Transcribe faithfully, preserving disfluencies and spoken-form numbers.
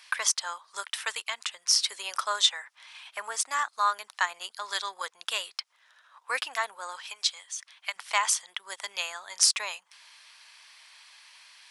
Christo looked for the entrance to the enclosure and was not long in finding a little wooden gate, working on willow hinges and fastened with a nail and string.